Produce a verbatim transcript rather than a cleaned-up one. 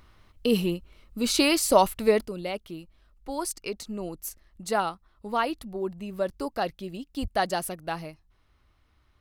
ਇਹ ਵਿਸ਼ੇਸ਼ ਸਾਫਟਵੇਅਰ ਤੋਂ ਲੈ ਕੇ ਪੋਸਟ ਇਟ ਨੋਟਸ ਜਾਂ ਵ੍ਹਾਈਟ ਬੋਰਡ ਦੀ ਵਰਤੋਂ ਕਰਕੇ ਵੀ ਕੀਤਾ ਜਾ ਸਕਦਾ ਹੈ।